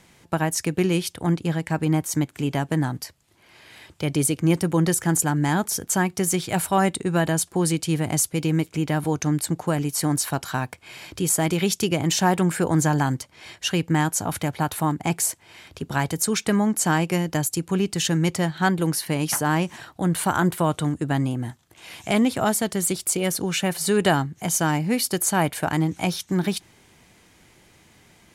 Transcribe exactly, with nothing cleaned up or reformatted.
bereits gebilligt und ihre Kabinettsmitglieder benannt. Der designierte Bundeskanzler Merz zeigte sich erfreut über das positive S P D-Mitgliedervotum zum Koalitionsvertrag. Dies sei die richtige Entscheidung für unser Land, schrieb Merz auf der Plattform X. Die breite Zustimmung zeige, dass die politische Mitte handlungsfähig sei und Verantwortung übernehme. Ähnlich äußerte sich C S U-Chef Söder, es sei höchste Zeit für einen echten Richt-